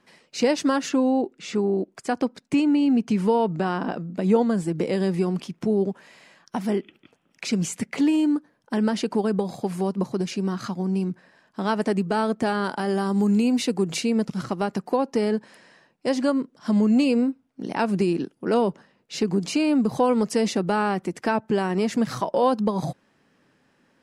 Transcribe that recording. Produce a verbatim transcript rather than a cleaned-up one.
שיש משהו שהוא קצת אופטימי מטבעו ב- ביום הזה, בערב יום כיפור, אבל כשמסתכלים על מה שקורה ברחובות בחודשים האחרונים, הרב, אתה דיברת על ההמונים שגודשים את רחבת הכותל, יש גם המונים, להבדיל או לא, שגודשים בכל מוצאי שבת את קפלן, יש מחאות ברחוב.